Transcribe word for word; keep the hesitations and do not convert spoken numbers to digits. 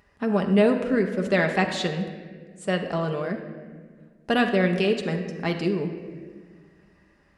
"I want no proof of their affection," said Elinor, "but of their engagement I do."